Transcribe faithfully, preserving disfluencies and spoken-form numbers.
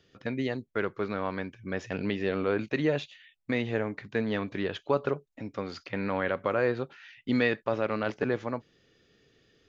atendían, pero pues nuevamente me, hacían- me hicieron lo del triage, me dijeron que tenía un triage cuatro, entonces que no era para eso, y me pasaron al teléfono